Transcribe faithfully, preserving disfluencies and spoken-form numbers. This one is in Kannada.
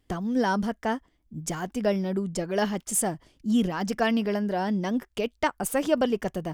ತಮ್ ಲಾಭಕ್ಕ ಜಾತಿಗಳ್ ನಡು ಜಗಳಾ ಹಚ್ಚಸ ಈ ರಾಜಕಾರ್ಣಿಗಳಂದ್ರ ನಂಗ್ ಕೆಟ್ಟ ಅಸಹ್ಯ ಬರ್ಲಿಕತ್ತದ.